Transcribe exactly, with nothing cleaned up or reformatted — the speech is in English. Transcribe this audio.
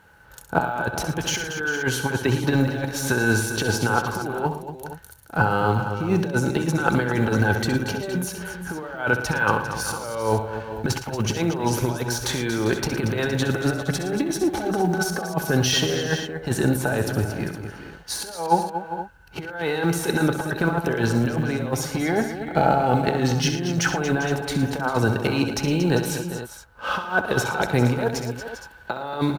Uh, temperatures with the heat index is just not cool. Um, he doesn't, he's not married and doesn't have two kids who are out of town. So Mister Bojangles likes to take advantage of those opportunities and play a little disc golf and share his insights with you. So here I am sitting in the parking lot. There is nobody else here. Um, it is June twenty-ninth, two thousand eighteen. It's, it's hot as hot can get. Um,